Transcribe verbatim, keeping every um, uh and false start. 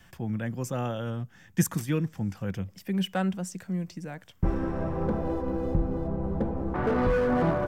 Punkt, ein großer äh, Diskussionspunkt heute. Ich bin gespannt, was die Community sagt.